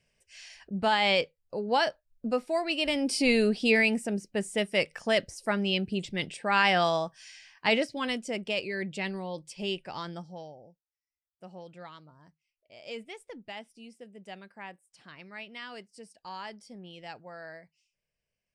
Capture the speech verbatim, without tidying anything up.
But what before we get into hearing some specific clips from the impeachment trial, I just wanted to get your general take on the whole the whole drama. Is this the best use of the Democrats' time right now? It's just odd to me that we're